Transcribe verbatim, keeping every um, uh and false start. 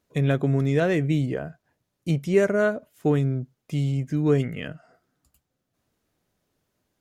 en la comunidad de Villa y Tierra Fuentidueña.